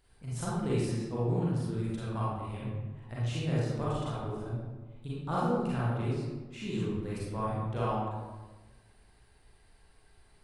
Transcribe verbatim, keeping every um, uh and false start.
In some places, a woman is believed to accompany him, and she has a bus tie with him. In other localities, she is replaced by a dog.